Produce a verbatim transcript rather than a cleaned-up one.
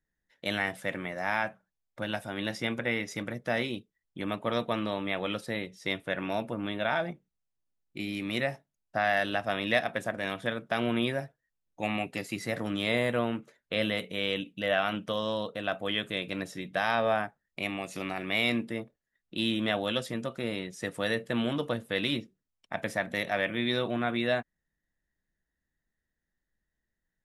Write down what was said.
En la enfermedad, pues la familia siempre, siempre está ahí. Yo me acuerdo cuando mi abuelo se, se enfermó, pues muy grave. Y mira, o sea, la familia, a pesar de no ser tan unida, como que sí se reunieron, él, él- le daban todo el apoyo que, que necesitaba emocionalmente. Y mi abuelo siento que se fue de este mundo pues feliz, a pesar de haber vivido una vida